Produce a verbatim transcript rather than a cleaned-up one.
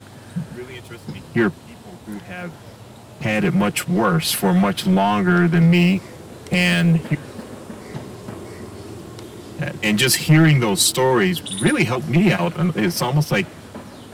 really interests me. Here are people who have had it much worse for much longer than me, and and just hearing those stories really helped me out. And it's almost like